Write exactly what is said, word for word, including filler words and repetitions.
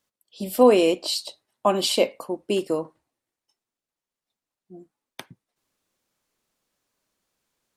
He voyaged on a ship called Beagle.